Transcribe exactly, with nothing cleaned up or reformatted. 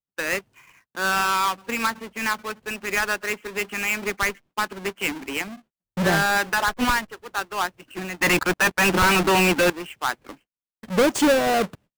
Uh, prima sesiune a fost în perioada treisprezece noiembrie patru decembrie, da. uh, dar acum a început a doua sesiune de recrutări pentru anul două mii douăzeci și patru. Deci,